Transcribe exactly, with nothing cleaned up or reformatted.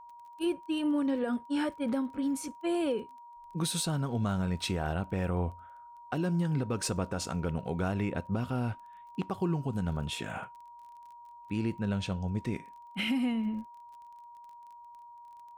Eh di mo na lang ihatid ang prinsipe. Gusto sanang umangal ni Chiara pero alam niyang labag sa batas ang ganong ugali at baka ipakulong ko na naman siya. Pilit na lang siyang ngumiti.